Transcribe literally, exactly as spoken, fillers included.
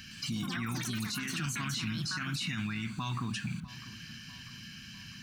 体由五阶正方形镶嵌为包构成。